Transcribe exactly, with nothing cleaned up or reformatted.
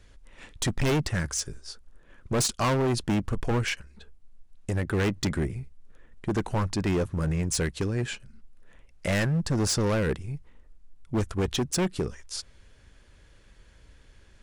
To pay taxes must always be proportioned, in a great degree, to the quantity of money in circulation, and to the celerity with which it circulates.